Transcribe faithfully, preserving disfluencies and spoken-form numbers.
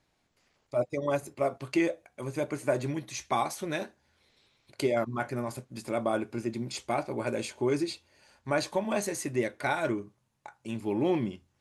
Pra ter uma, pra- porque você vai precisar de muito espaço, né? Porque a máquina nossa de trabalho precisa de muito espaço para guardar as coisas. Mas como o S S D é caro em volume,